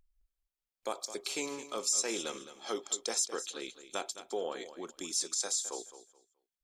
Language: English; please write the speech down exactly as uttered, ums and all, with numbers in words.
But the king of Salem hoped desperately that the boy would be successful.